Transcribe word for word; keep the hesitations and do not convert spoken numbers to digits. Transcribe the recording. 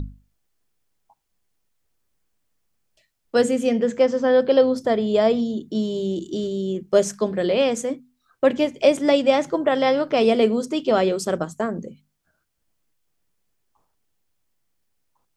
Pues si sientes que eso es algo que le gustaría y, y, y pues cómprale ese, porque es, es- la idea es comprarle algo que a ella le guste y que vaya a usar bastante.